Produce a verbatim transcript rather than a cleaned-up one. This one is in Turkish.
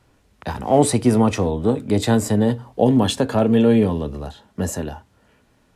Yani on sekiz maç oldu. Geçen sene on maçta Carmelo'yu yolladılar mesela.